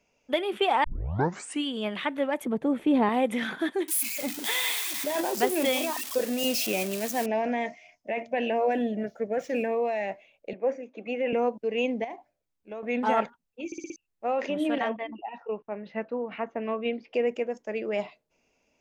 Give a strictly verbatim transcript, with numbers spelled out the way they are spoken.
صدقني في نفسي يعني لحد دلوقتي بتوه فيها عادي خالص. لا انا اقصد بس من بره على الكورنيش، يعني مثلا لو انا راكبه اللي هو الميكروباص، اللي هو الباص الكبير اللي هو بدورين ده، اللي هو بيمشي على اه الكورنيش، هو واخدني مش من ولا اوله عندنا. لاخره، فمش هتوه، حاسه ان هو بيمشي كده كده في طريق واحد.